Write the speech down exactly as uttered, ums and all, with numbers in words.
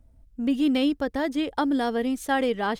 मिगी नेईं पता जे हमलावरें साढ़े राश्ट्र